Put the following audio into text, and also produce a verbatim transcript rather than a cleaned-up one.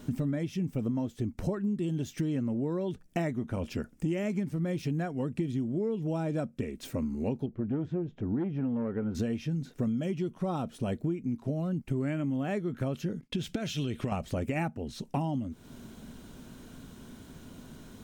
Information for the most important industry in the world, agriculture. The Ag Information Network gives you worldwide updates from local producers to regional organizations, from major crops like wheat and corn to animal agriculture to specialty crops like apples, almonds.